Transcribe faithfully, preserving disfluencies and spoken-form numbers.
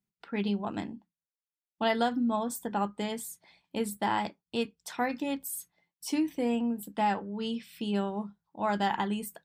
Pretty Woman. What I love most about this is that it targets two things that we feel, or that at least